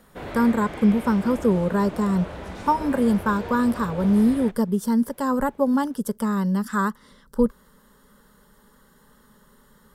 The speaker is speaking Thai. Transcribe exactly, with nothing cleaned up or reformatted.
ต้อนรับคุณผู้ฟังเข้าสู่รายการห้องเรียนฟ้ากว้างค่ะวันนี้อยู่กับดิฉันสกาวรัตน์วงมั่นกิจการนะคะพูด